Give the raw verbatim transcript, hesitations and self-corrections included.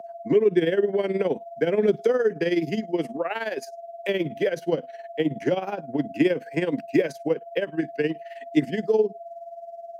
Little did everyone know that on the third day he was rise. And guess what? And God would give him, guess what? Everything. If you go